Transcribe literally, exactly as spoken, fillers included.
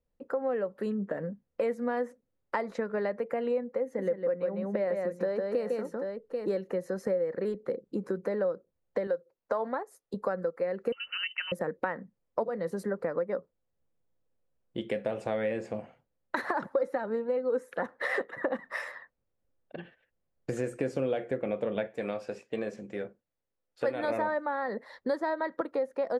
como lo pintan. Es más, al chocolate caliente se le Se le pone pone un un pedacito pedacito de de queso queso de y queso. el queso se derrite y tú te lo, te lo tomas y cuando queda el queso le pones al pan. O bueno, eso es lo que hago yo. ¿Y qué tal sabe eso? Pues a mí me gusta. Pues es que es un lácteo con otro lácteo, no sé si tiene sentido. Pues Suena no sabe raro. mal, no sabe mal porque es que, o